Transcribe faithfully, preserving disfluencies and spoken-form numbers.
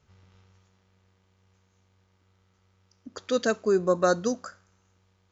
кто такой бабадук